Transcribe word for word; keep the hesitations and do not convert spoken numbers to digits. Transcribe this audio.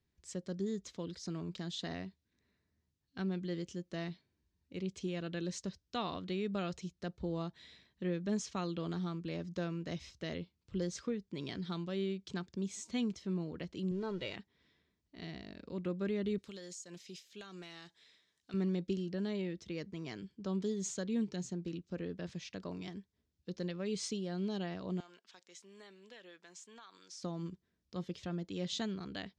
sätta dit folk som de kanske ja, men blivit lite irriterade eller stötta av. Det är ju bara att titta på Rubens fall då när han blev dömd efter polisskjutningen. Han var ju knappt misstänkt för mordet innan det. Eh, och då började ju polisen fiffla med, ja, men med bilderna i utredningen. De visade ju inte ens en bild på Ruben första gången. Utan det var ju senare och när han faktiskt nämnde Rubens namn som de fick fram ett erkännande.